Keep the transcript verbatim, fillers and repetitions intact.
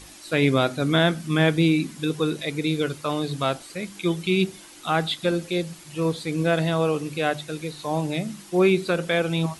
सही बात है। मैं मैं भी बिल्कुल एग्री करता हूँ इस बात से, क्योंकि आजकल के जो सिंगर हैं और उनके आजकल के सॉन्ग हैं, कोई सर पैर नहीं